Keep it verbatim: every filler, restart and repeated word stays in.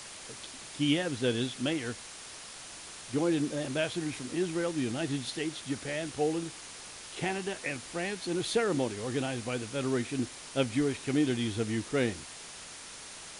Kiev, that is, mayor, joined ambassadors from Israel, the United States, Japan, Poland, Canada, and France in a ceremony organized by the Federation of Jewish Communities of Ukraine.